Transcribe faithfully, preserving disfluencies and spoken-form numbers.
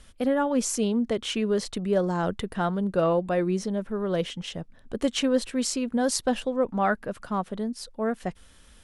It had always seemed that she was to be allowed to come and go by reason of her relationship, but that she was to receive no special mark of confidence or affection.